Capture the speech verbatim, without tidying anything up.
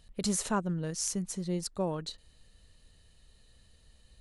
It is fathomless, since it is God.